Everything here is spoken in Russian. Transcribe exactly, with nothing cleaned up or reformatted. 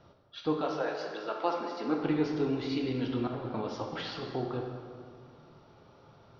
Что касается безопасности, мы приветствуем усилия международного сообщества по укреплению